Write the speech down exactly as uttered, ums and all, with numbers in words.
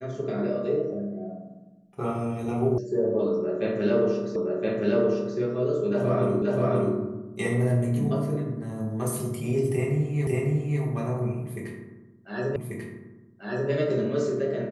نفسه كان عليه قضيه، فلغوه. شخصيه خالص بقى فاهم، فلغوا الشخصيه بقى فاهم، فلغوا الشخصيه خالص ودفعوا ودفعوا له. يعني بدل ما يجيبوا مثلا ممثل تقيل تاني تاني هم لغوا الفكرة. انا عايز الفكرة. انا عايز افهمك ان الممثل ده كان